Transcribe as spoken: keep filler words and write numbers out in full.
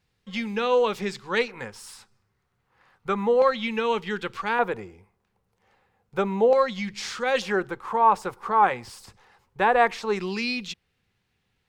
you know of his greatness, the more you know of your depravity, the more you treasure the cross of Christ, that actually leads you